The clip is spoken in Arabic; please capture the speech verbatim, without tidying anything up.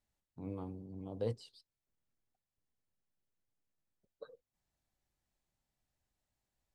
ما, ما بقتش.